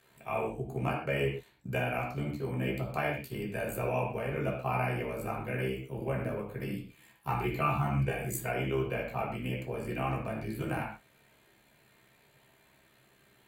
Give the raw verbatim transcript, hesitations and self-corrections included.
او حکومت به د راتلونکي اونۍ په پیل کې د ځواب ویلو لپاره یوه ځانګړې غونډه وکړي. امریکا هم د اسرائیلو د کابینې په وزیرانو بندیزونه